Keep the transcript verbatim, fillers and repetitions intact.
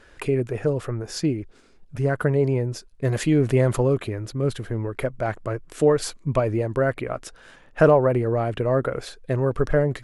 located the hill from the sea, the Acarnanians and a few of the Amphilochians, most of whom were kept back by force by the Ambraciots, had already arrived at Argos, and were preparing to